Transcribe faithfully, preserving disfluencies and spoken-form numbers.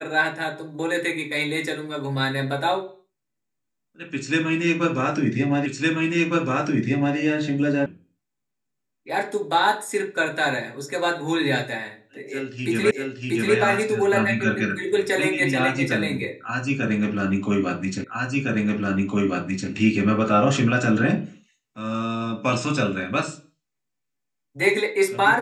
कर रहा था, तुम बोले थे कि कहीं ले चलूंगा घुमाने, बताओ। अरे पिछले महीने एक बार बात हुई थी हमारी पिछले महीने एक बार बात हुई थी हमारी यार, शिमला जा। यार तू बात सिर्फ करता रहे, उसके बाद भूल जाता है। तो चल ठीक है पिछली भाई, चल ठीक है पिछली भाई, बार भी आज तू का बोला था प्लानिंग कि करके रख। बिल्कुल नहीं नहीं चलेंगे नहीं, आज चलेंगे ही करेंगे, चलेंगे। आज ही करेंगे प्लानिंग, कोई बात नहीं, चल आज ही करेंगे प्लानिंग, कोई बात नहीं, चल ठीक है, मैं बता रहा हूँ शिमला चल रहे हैं। अ, परसों चल रहे हैं बस। देख ले इस अभी। बार